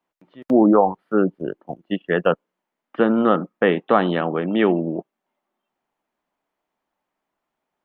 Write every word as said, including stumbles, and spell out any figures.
统计误用是指统计学的争论被断言为谬误。